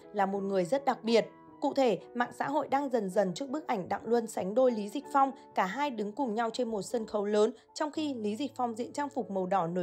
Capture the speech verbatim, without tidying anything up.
là một người rất đặc biệt. Cụ thể, mạng xã hội đang dần dần trước bức ảnh Đặng Luân sánh đôi Lý Dịch Phong, cả hai đứng cùng nhau trên một sân khấu lớn, trong khi Lý Dịch Phong diện trang phục màu đỏ nổi